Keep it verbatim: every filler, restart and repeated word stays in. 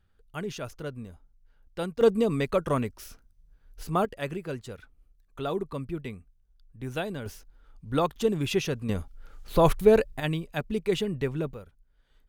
आणि शास्त्रज्ञ, तंत्रज्ञ mechatronics, smart agriculture, cloud computing, designers, blockchain विशेषज्ञ, सॉफ्टवेअर आणि ॲप्लिकेशन डेव्हलपर